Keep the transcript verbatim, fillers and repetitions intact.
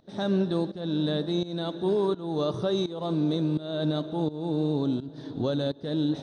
حمدك الذي نقول وخيرا مما نقول ولك الحمد